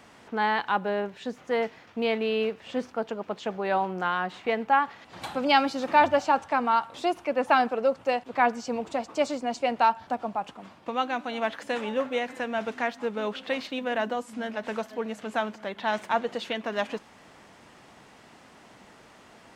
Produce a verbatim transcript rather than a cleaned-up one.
aby wszyscy mieli wszystko, czego potrzebują na święta. Zapewniamy się, że każda siatka ma wszystkie te same produkty, by każdy się mógł cieszyć na święta taką paczką. Pomagam, ponieważ chcę i lubię, chcemy, aby każdy był szczęśliwy, radosny, dlatego wspólnie spędzamy tutaj czas, aby te święta dla wszystkich